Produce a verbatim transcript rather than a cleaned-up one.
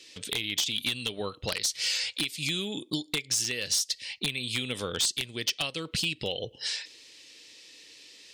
of A D H D in the workplace. If you exist in a universe in which other people